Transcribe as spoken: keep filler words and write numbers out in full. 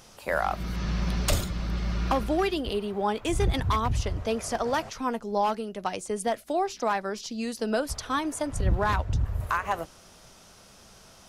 care of. Avoiding eighty-one isn't an option thanks to electronic logging devices that force drivers to use the most time-sensitive route. I have a